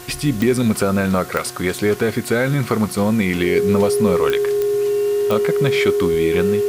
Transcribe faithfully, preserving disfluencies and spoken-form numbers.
безэмоциональную окраску, если это официальный информационный или новостной ролик. А как насчет уверенный?